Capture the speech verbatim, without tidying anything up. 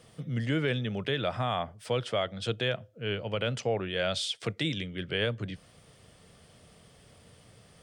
miljøvenlige modeller har Volkswagen så der, og hvordan tror du, jeres fordeling vil være på de